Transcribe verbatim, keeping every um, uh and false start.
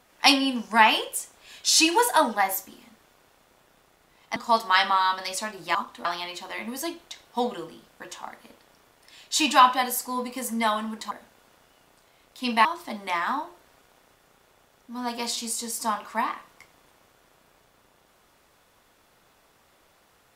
I mean, right? She was a lesbian. And called my mom and they started yelling at each other and it was like totally retarded. She dropped out of school because no one would talk to her. Came back off and now, well, I guess she's just on crack.